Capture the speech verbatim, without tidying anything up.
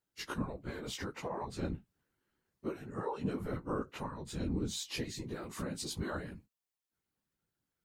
Colonel Bannister Tarleton. But in early November, Tarleton was chasing down Francis Marion.